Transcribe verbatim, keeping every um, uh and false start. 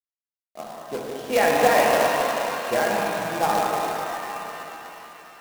啊，就现在的前提知道